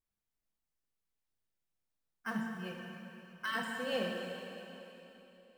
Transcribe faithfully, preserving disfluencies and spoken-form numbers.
Así es, así es.